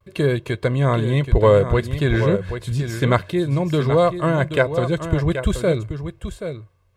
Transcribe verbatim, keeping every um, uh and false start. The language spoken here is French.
que, que tu as mis en que, lien que pour, euh, pour expliquer le jeu, pour, pour tu dis c'est marqué nombre de joueurs un à quatre. Ça veut dire que tu peux jouer tout seul.